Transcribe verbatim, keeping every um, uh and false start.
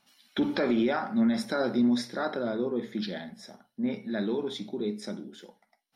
Tuttavia non è stata dimostrata la loro efficienza, né la loro sicurezza d'uso.